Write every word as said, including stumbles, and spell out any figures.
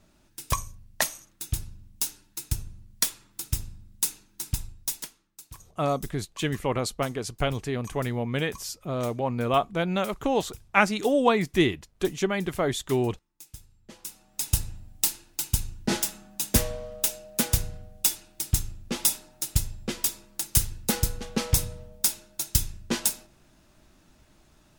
Uh, because Jimmy Floyd-Hasselbaink gets a penalty on twenty-one minutes, uh, one nil up. Then, uh, of course, as he always did, D- Jermaine Defoe scored.